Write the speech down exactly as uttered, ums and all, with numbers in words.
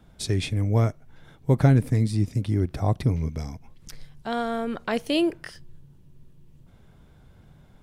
conversation, and what what kind of things do you think you would talk to him about? Um, I think